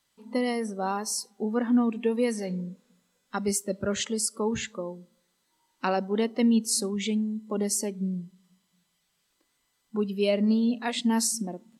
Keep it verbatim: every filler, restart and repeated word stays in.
některé z vás uvrhnout do vězení, abyste prošli zkouškou, ale budete mít soužení po deset dní. Buď věrný až na smrt